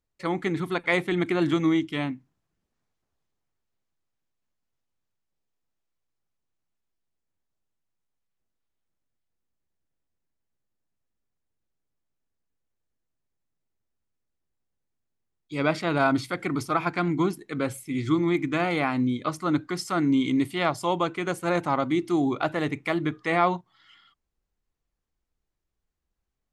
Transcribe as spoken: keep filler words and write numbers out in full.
كان ممكن نشوف لك اي فيلم كده لجون ويك يعني. يا باشا ده مش فاكر بصراحة كام جزء، بس جون ويك ده يعني أصلا القصة إن إن في عصابة كده سرقت عربيته وقتلت الكلب بتاعه.